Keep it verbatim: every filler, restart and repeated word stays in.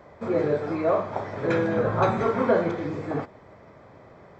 yaratıyor. Ee, aslında bu da hepimizin